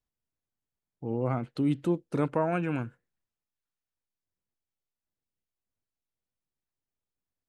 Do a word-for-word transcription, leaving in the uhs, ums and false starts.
Porra, tu e tu trampa onde, mano?